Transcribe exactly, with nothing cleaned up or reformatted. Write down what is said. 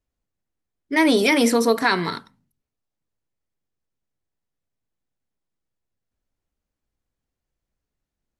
那你那你说说看嘛。